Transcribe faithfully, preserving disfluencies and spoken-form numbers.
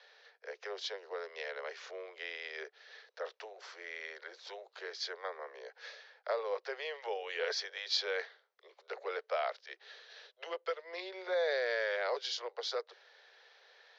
eh, credo sia anche quella del miele, ma i funghi, tartufi, le zucche, cioè, mamma mia. Allora, te vi invoia, si dice da quelle parti. Due per mille, oggi sono passato